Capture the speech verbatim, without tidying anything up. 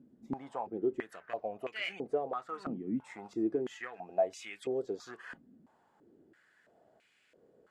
经济状况都觉得找不到工作，可是你知道吗？社会上有一群其实更需要我们来协助，或者是